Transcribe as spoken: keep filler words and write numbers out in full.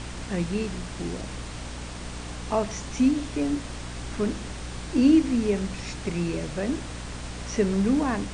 Eilífur, als Zeichen von ewigem Streben zum nur an